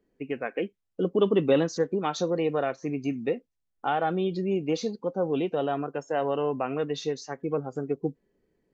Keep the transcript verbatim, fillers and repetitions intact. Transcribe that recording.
দিকে তাকাই, তাহলে পুরোপুরি ব্যালেন্স টিম, আশা করি এবার আরসিবি জিতবে। আর আমি যদি দেশের কথা বলি, তাহলে আমার কাছে আবারও বাংলাদেশের সাকিব আল হাসানকে খুব